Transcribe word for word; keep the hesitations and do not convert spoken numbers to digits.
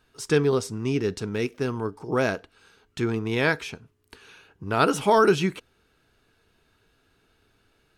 stimulus needed to make them regret doing the action. Not as hard as you can.